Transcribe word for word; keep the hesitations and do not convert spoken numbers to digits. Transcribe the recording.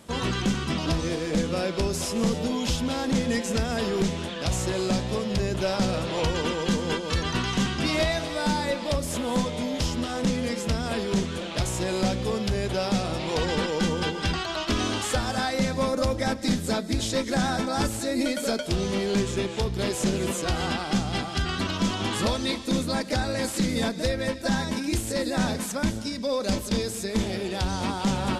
Pjevaj Bosno dušmani nek znaju da se lako ne damo. Pjevaj Bosno dušmani nek znaju da se lako ne damo. Sarajevo, Rogatica, Višegrad, Vlasenica, tu mi leže pokraj srca. Zvornik, Tuzla, Kalesija, Devetak, Kiseljak, svaki borac veselja.